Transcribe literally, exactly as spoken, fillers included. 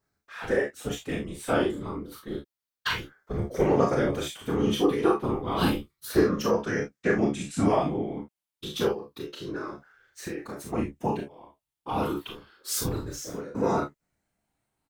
で、そしてミサイルなんですけど、はい。あの、この中で私とても印象的だったのが、はい。船長と言っても実はあの、非常的な生活も一方ではあると。そうなんです。これは、